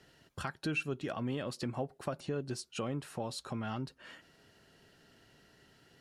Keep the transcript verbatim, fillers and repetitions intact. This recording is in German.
Praktisch wird die Armee aus dem Hauptquartier des Joint Force Command